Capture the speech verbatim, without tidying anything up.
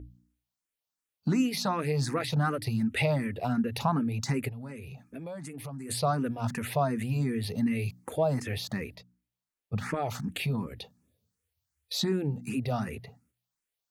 Lee saw his rationality impaired and autonomy taken away, emerging from the asylum after five years in a quieter state, but far from cured. Soon he died.